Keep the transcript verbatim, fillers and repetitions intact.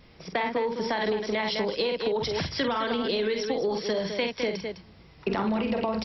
Backhaul for Saddam International Airport, surrounding areas were also affected. I'm worried about